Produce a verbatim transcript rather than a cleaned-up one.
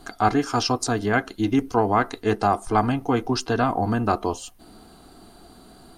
Harri-jasotzaileak idi probak eta flamenkoa ikustera omen datoz.